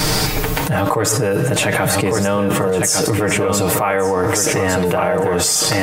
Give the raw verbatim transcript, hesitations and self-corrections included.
Now, of course, the, the Tchaikovsky is known for its virtuoso fireworks, and uh, there's